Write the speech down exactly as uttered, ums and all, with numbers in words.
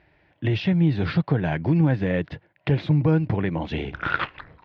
Les chemises au chocolat goût noisette, qu'elles sont bonnes pour les manger.